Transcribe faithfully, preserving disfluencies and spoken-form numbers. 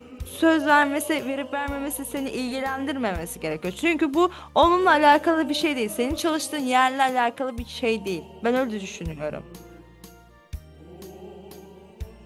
söz vermesi, verip vermemesi seni ilgilendirmemesi gerekiyor. Çünkü bu onunla alakalı bir şey değil. Senin çalıştığın yerle alakalı bir şey değil. Ben öyle düşünüyorum.